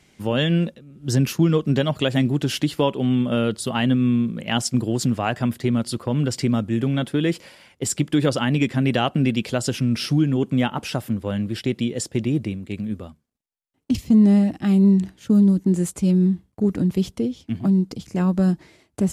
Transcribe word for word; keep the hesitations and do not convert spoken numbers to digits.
wollen, sind Schulnoten dennoch gleich ein gutes Stichwort, um äh, zu einem ersten großen Wahlkampfthema zu kommen, das Thema Bildung natürlich. Es gibt durchaus einige Kandidaten, die die klassischen Schulnoten ja abschaffen wollen. Wie steht die S P D dem gegenüber? Ich finde ein Schulnotensystem gut und wichtig. Mhm. Und ich glaube, dass